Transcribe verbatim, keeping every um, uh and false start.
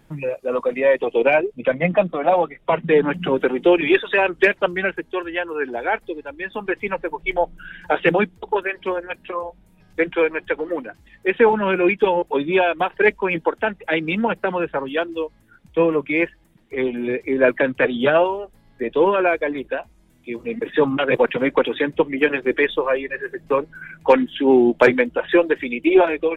la, la localidad de Totoral, y también Canto del Agua, que es parte de nuestro territorio, y eso se va a ampliar también al sector de Llanos del Lagarto, que también son vecinos que acogimos hace muy poco dentro de nuestro dentro de nuestra comuna. Ese es uno de los hitos hoy día más frescos e importantes. Ahí mismo estamos desarrollando todo lo que es el, el alcantarillado de toda la caleta, que es una inversión más de cuatro mil cuatrocientos millones de pesos ahí en ese sector, con su pavimentación definitiva de todo